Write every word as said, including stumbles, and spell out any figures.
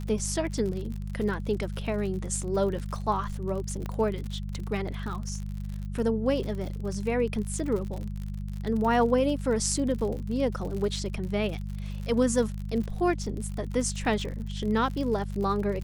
They certainly could not think of carrying this load of cloth, ropes, and cordage to Granite House, for the weight of it was very considerable, and while waiting for a suitable vehicle in which to convey it, it was of importance that this treasure should not be left longer